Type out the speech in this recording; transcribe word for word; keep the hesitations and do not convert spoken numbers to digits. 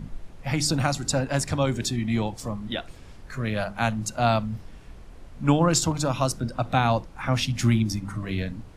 Hae-Sun has returned, has come over to New York from yeah. Korea, and um, Nora is talking to her husband about how she dreams in Korean.